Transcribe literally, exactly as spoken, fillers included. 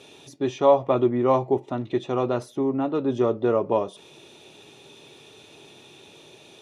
به شاه بد و بیراه گفتند که چرا دستور نداده جاده را باز.